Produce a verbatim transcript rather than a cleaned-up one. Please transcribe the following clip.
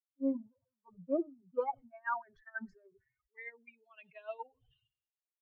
is the big get now in terms of where we want to go.